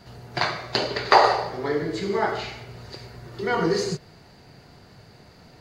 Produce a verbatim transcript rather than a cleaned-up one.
Don't wavering too much. Remember, this is